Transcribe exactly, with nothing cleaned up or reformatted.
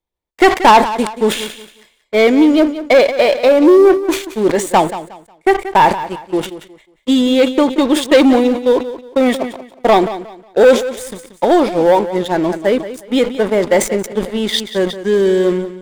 catárticos. É a minha, é, é, é a minha postura, são catárticos. E aquilo que eu gostei muito foi, pronto, hoje, hoje ou ontem, já não sei, percebi através dessa entrevista de